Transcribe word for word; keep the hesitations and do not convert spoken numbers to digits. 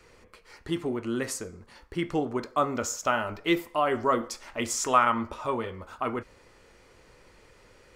People would listen. People would understand. If I wrote a slam poem, I would